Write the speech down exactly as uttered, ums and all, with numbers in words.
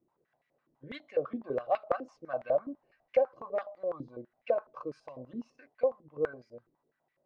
huit rue de la Rapace Madame, quatre-vingt-onze, quatre cent dix Corbreuse